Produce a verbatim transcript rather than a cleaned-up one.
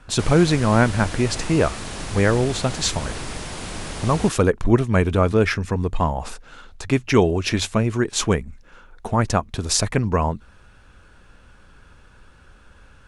Supposing I am happiest here, we are all satisfied. And Uncle Philip would have made a diversion from the path to give George his favourite swing, quite up to the second branch.